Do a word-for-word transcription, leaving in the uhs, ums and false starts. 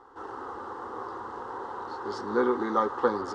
There's literally like planes.